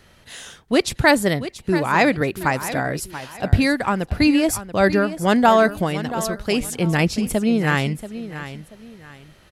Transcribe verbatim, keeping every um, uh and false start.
Which president, Which president who I would rate five stars, rate five stars appeared on the previous on the larger previous one dollar coin that was replaced in nineteen seventy-nine?